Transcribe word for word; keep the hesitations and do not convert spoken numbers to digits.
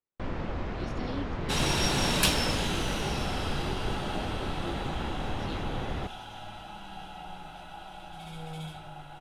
Está ahí.